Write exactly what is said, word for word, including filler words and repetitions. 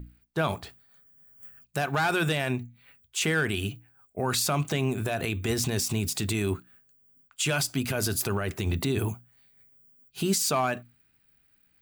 Don't. That rather than charity or something that a business needs to do just because it's the right thing to do, he saw it